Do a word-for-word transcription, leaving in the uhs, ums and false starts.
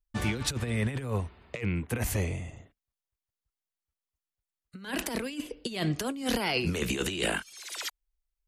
veintiocho de enero en trece. Marta Ruiz y Antonio Ray. Mediodía.